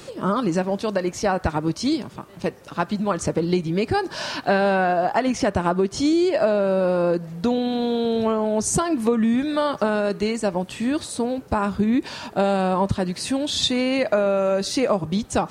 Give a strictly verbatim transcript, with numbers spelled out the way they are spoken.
Hein, les aventures d'Alexia Tarabotti, enfin, en fait, rapidement, elle s'appelle Lady Macon. Euh, Alexia Tarabotti, euh, dont cinq volumes euh, des aventures sont parus euh, en traduction chez, euh, chez Orbit.